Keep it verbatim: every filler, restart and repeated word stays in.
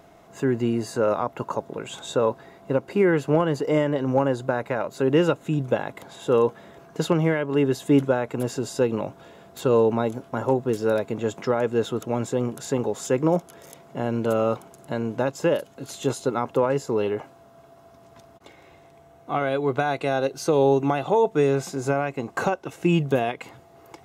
through these uh, optocouplers. So it appears one is in and one is back out. So it is a feedback. So this one here I believe is feedback and this is signal. So my, my hope is that I can just drive this with one sing single signal, and uh, and that's it. It's just an opto-isolator. Alright, we're back at it. So my hope is, is that I can cut the feedback